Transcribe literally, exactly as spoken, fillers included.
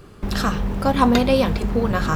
ค่ะก็ทำให้ได้อย่างที่พูดนะคะ